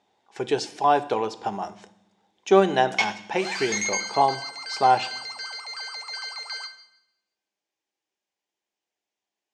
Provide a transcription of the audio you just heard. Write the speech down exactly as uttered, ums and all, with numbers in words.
for just five dollars per month. Join them at patreon.com slash